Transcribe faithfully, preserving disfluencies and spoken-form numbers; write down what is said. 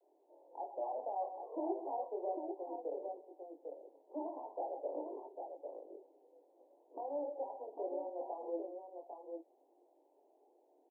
I thought about who has the right to dream big? Who has that ability? Who has that ability? My name is Catherine City. I'm the founder.